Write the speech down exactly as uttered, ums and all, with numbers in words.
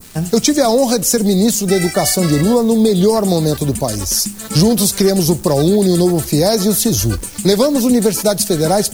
Eu tive a honra de ser ministro da Educação de Lula no melhor momento do país. Juntos criamos o ProUni, o Novo Fies e o SISU. Levamos universidades federais